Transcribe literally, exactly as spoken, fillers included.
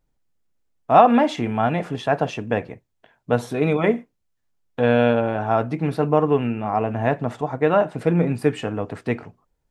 اه ماشي، ما نقفل ساعتها الشباك يعني. بس anyway، أه هديك مثال برضو إن على نهايات مفتوحة كده في فيلم انسبشن لو تفتكروا.